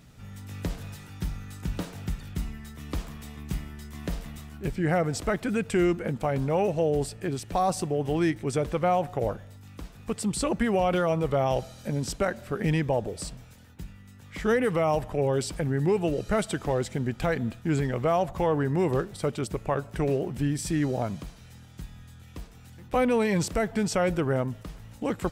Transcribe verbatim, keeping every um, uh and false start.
If you have inspected the tube and find no holes, it is possible the leak was at the valve core. Put some soapy water on the valve and inspect for any bubbles. Schrader valve cores and removable Pester cores can be tightened using a valve core remover such as the Park Tool V C one. Finally, inspect inside the rim. Look for